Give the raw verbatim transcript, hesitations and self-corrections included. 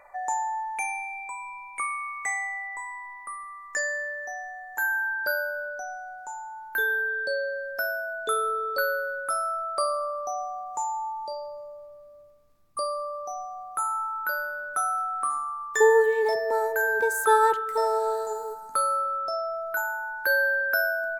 Sarka